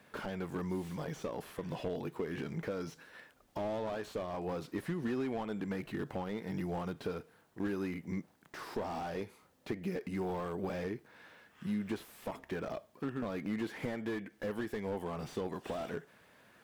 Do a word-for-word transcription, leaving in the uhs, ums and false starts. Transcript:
kind of removed myself from the whole equation, because all I saw was, if you really wanted to make your point and you wanted to really m- try to get your way, you just fucked it up. Mm-hmm. Like, you just handed everything over on a silver platter.